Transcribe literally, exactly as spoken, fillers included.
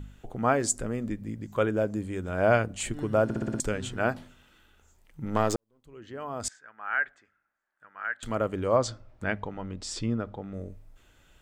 um pouco mais também de, de, de qualidade de vida. É dificuldade bastante, né? Mas a odontologia é uma, é uma arte, é uma arte maravilhosa, né? Como a medicina, como